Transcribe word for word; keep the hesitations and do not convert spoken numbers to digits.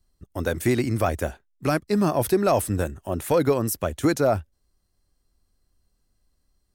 und empfehle ihn weiter. Bleib immer auf dem Laufenden und folge uns bei Twitter,